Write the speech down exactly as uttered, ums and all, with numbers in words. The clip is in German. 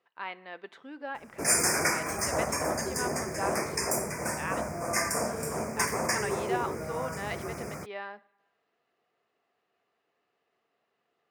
Ein äh, Betrüger im Café, der wettet immer mit jemandem und sagt, ja, ja, das kann doch jeder und so, ne, ich wette mit dir